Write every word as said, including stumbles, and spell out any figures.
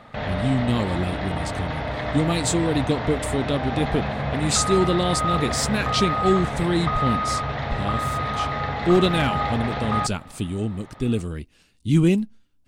and you know a late winner's coming. Your mate's already got booked for a double dipping, and you steal the last nugget, snatching all three points. Perfection. Order now on the McDonald's app for your McDelivery. You in?